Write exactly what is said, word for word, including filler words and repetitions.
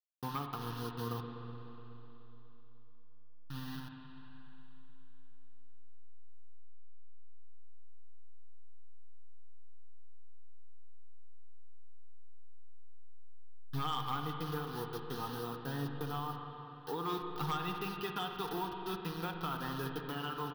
सोना काम है थोड़ा। हाँ हनी सिंह बहुत अच्छे गाने गाते हैं। इसके अलावा और हनी सिंह के साथ तो और जो सिंगर्स आ रहे हैं जैसे पैराडॉक्स